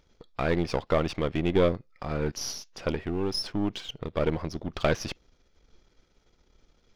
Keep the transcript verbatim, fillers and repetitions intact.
eigentlich auch gar nicht mal weniger als Tyler Hero das tut. Beide machen so gut dreißig